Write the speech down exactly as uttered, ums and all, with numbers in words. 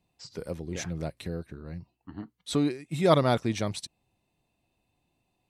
It's the evolution yeah. of that character, right? Mm-hmm. So he automatically jumps to